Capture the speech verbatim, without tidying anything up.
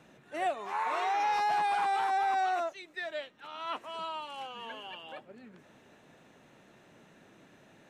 Ew! Oh! She did it! Oh!